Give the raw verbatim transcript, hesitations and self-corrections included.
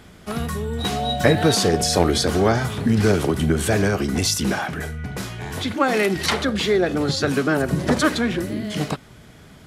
Elle possède, sans le savoir, une œuvre d'une valeur inestimable. Dites-moi, Hélène, cet objet là dans la salle de bain, là, c'est très très joli.